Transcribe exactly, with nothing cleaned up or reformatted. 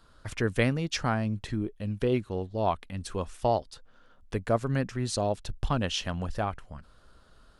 After vainly trying to inveigle Locke into a fault, the government resolved to punish him without one.